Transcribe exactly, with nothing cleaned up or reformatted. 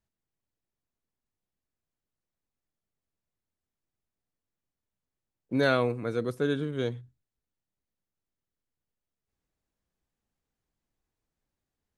Não, mas eu gostaria de ver.